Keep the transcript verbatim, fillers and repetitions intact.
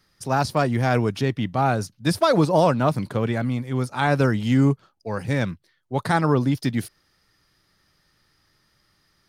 last fight you had with J P Baez, this fight was all or nothing, Cody. I mean, it was either you or him. What kind of relief did you